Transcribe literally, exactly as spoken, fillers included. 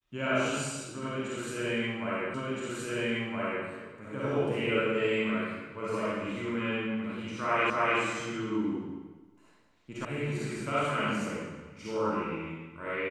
Yeah, it's just really interesting, like really interesting, like like the whole data thing, like what is like the human, like he tries tries to he tries his best friend is like Jordy, right?